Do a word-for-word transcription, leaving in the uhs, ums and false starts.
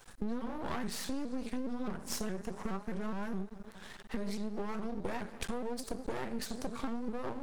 No, I see we cannot, sighed the crocodile, as he waddled back towards the banks of the Congo.